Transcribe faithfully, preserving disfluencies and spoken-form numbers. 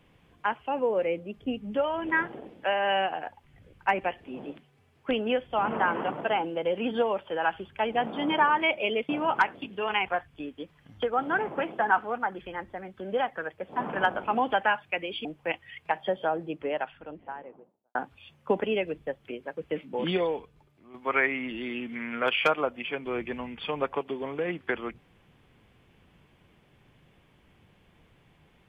a favore di chi dona eh, ai partiti. Quindi io sto andando a prendere risorse dalla fiscalità generale e le dico a chi dona ai partiti. Secondo noi questa è una forma di finanziamento indiretto, perché è sempre la famosa tasca dei cinque caccia soldi per affrontare questa, coprire questa spesa, queste sborse. Io vorrei lasciarla dicendo che non sono d'accordo con lei per